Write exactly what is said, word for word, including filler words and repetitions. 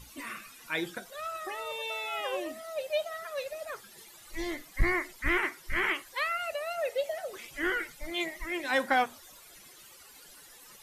Aí os caras... Aí o cara...